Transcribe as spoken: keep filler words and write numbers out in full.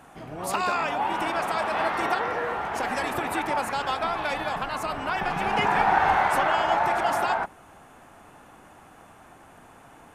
さあよく見ていました。間が狙っていた。さあ左一人ついていますがマガンがいるが離さない。自分でいく。そのまま持ってきました。